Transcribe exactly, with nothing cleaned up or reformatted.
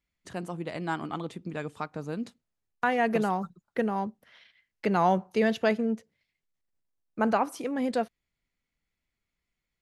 Trends auch wieder ändern und andere Typen wieder gefragter sind. Ah ja, genau, genau, genau. Dementsprechend, man darf sich immer hinterfragen,